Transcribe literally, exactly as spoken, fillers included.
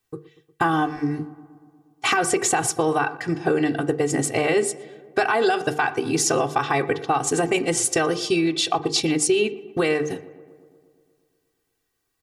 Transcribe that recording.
um, how successful that component of the business is. But I love the fact that you still offer hybrid classes. I think there's still a huge opportunity with